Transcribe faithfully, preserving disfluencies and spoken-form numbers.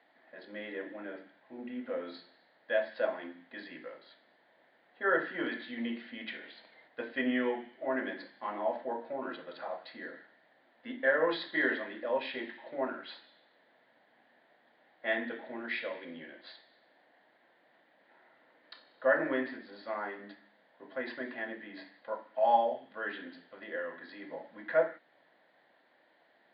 has made it one of Home Depot's best-selling gazebos. Here are a few of its unique features. The finial ornaments on all four corners of the top tier, the arrow spears on the L-shaped corners, and the corner shelving units. Garden Winds has designed replacement canopies for all versions of the Arrow gazebo. We cut